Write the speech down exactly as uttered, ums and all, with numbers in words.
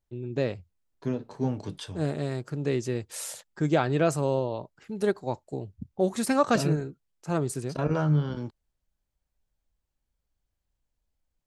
있는데, 그, 그건 예, 그쵸. 예, 근데 이제 그게 아니라서 힘들 것 같고. 어, 혹시 살, 생각하시는 사람 있으세요? 살라는